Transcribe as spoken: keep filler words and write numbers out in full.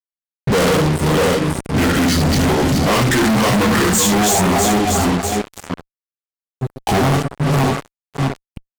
Anche una canzone